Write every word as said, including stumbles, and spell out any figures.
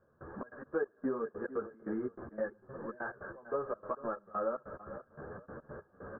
My neighbor is still T V and we have problems with my father.